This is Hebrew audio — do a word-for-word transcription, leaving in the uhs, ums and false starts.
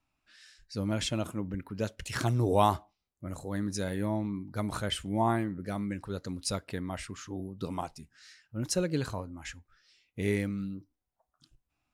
זה אומר שאנחנו בנקודת פתיחה נורא, ואנחנו רואים את זה היום גם אחרי השבועיים וגם בנקודת המוצא כמשהו שהוא דרמטי. אבל אני רוצה להגיד לך עוד משהו.